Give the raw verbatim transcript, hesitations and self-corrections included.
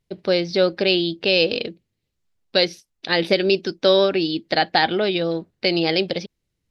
Pues yo creí que, pues, al ser mi tutor y tratarlo, yo tenía la impresión